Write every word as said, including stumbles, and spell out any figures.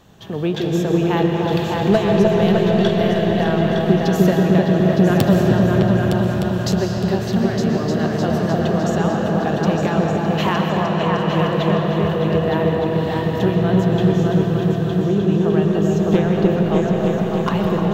regions, so we had layers of management, and um, we just said we got to not close enough, not close enough to the customer anymore. We're not close enough to ourselves. We've got to take out half of our half management. We did that in three months, which was really horrendous, very difficult. I've been